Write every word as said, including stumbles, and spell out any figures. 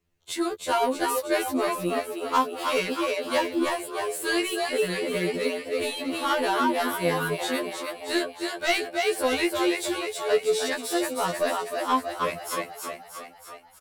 Şu çalışma sözü, akir, yakmaz, sığri kırıkları, benim haram yazıyançı, ve solitary akışaksız vapı akret.